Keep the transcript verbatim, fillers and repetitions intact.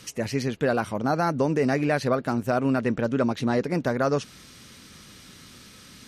Así se espera la jornada, donde en Águila se va a alcanzar una temperatura máxima de treinta grados.